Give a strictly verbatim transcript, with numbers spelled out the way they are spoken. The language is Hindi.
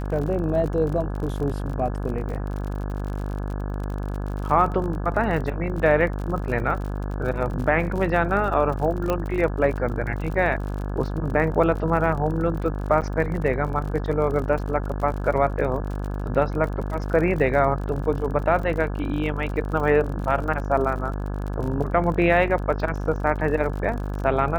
कर दे, मैं तो एकदम खुश हूँ इस बात को लेके। हाँ तुम पता है जमीन डायरेक्ट मत लेना, बैंक में जाना और होम लोन के लिए अप्लाई कर देना, ठीक है। उसमें बैंक वाला तुम्हारा होम लोन तो पास कर ही देगा, मान के चलो अगर दस लाख का पास करवाते हो तो दस लाख तो पास कर ही देगा, और तुमको जो बता देगा कि ईएमआई कितना भरना है सालाना, तो मोटा मोटी आएगा पचास से साठ हजार रुपया सालाना